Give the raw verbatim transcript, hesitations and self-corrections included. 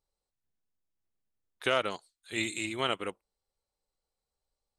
Claro, y, y bueno, pero